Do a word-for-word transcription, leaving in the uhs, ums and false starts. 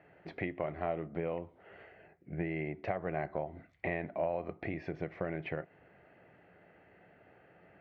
to people on how to build the tabernacle and all the pieces of furniture.